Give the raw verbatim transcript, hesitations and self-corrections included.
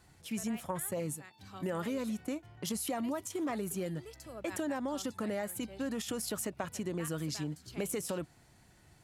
cuisine française. Mais en réalité, je suis à moitié malaisienne. Étonnamment, je connais assez peu de choses sur cette partie de mes origines. Mais c'est sur le